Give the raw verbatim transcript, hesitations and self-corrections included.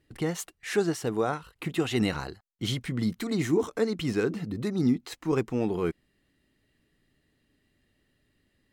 Podcast, choses à savoir, culture générale. J'y publie tous les jours un épisode de deux minutes pour répondre